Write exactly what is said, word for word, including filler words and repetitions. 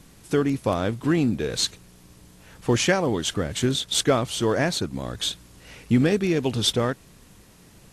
thirty-five green disc. For shallower scratches, scuffs, or acid marks, you may be able to start